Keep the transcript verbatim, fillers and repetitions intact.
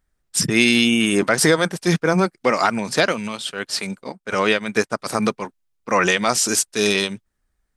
Sí, básicamente estoy esperando, que- bueno, anunciaron, ¿no? Shrek cinco, pero obviamente está pasando por problemas, este.